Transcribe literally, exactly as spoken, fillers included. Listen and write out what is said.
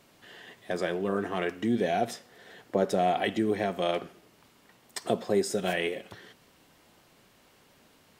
as I learn how to do that. But uh, I do have a, a place that I